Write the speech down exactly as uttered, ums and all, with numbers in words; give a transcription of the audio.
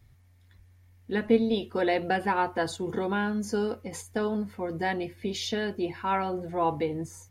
La pellicola è basata sul romanzo "A Stone for Danny Fisher" di Harold Robbins.